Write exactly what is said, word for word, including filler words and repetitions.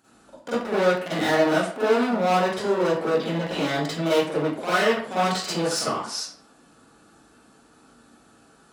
the pork and add enough boiling water to the liquid in the pan to make the required quantity of sauce.